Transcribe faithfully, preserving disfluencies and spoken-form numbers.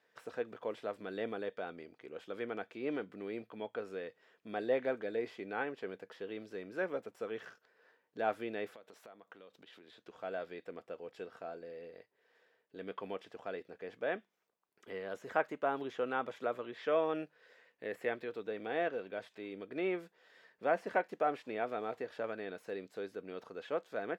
לשחק בכל שלב מלא מלא פעמים, כאילו השלבים ענקיים הם בנויים כמו כזה מלא גלגלי שיניים שמתקשרים זה עם זה, ואתה צריך להבין איפה אתה שם מקלות בשביל שתוכל להביא את המטרות שלך למקומות שתוכל להתנקש בהם. אז שיחקתי פעם ראשונה בשלב הראשון, סיימתי אותו די מהר, הרגשתי מגניב, ואז שיחקתי פעם שנייה ואמרתי עכשיו אני אנסה למצוא הזדמנויות חדשות, והאמת